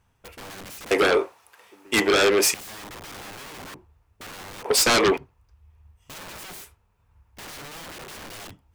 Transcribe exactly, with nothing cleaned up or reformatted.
Sénégal Ibrahima Sy ko Saloum